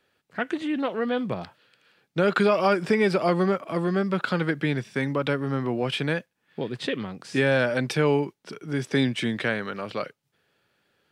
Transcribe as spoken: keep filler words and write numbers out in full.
How could you not remember? No, because I, I the thing is, I remember I remember kind of it being a thing, but I don't remember watching it. What, the Chipmunks? Yeah, until th- this theme tune came, and I was like,